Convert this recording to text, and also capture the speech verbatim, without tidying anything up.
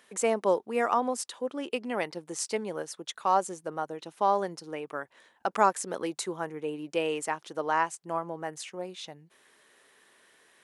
For example, we are almost totally ignorant of the stimulus which causes the mother to fall into labor approximately two hundred eighty days after the last normal menstruation.